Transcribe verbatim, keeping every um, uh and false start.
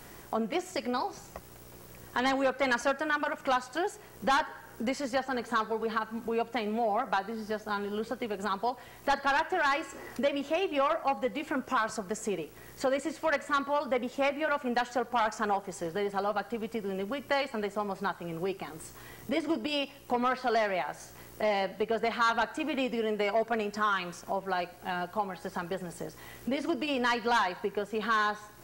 on these signals, and then we obtain a certain number of clusters. That this is just an example. We have we obtain more, but this is just an illustrative example that characterize the behavior of the different parts of the city. So this is, for example, the behavior of industrial parks and offices. There is a lot of activity during the weekdays, and there's almost nothing in weekends. This would be commercial areas. Uh, because they have activity during the opening times of like uh, commerces and businesses. This would be nightlife because it has